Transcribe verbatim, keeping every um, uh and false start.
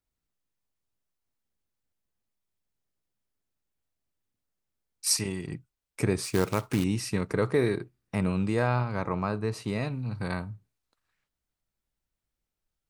Sí, creció rapidísimo. Creo que en un día agarró más de cien. O sea,